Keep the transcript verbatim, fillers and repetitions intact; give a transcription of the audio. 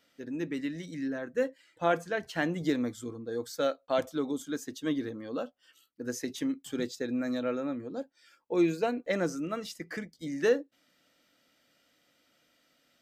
belirli illerde partiler kendi girmek zorunda. Yoksa parti logosuyla seçime giremiyorlar ya da seçim süreçlerinden yararlanamıyorlar. O yüzden en azından işte kırk ilde